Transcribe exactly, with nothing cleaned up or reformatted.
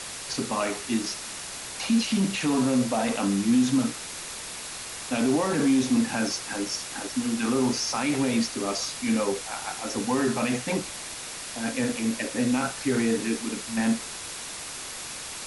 about is teaching children by amusement. Now, the word amusement has, has, has moved a little sideways to us, you know, uh, as a word, but I think uh, in, in, in that period it would have meant